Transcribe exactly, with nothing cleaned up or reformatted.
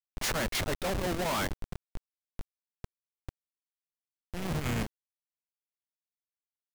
trench. I don't know why. Mm-hmm.